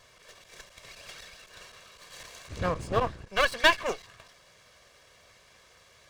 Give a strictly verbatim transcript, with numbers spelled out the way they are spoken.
No, it's not. No, it's a mackerel.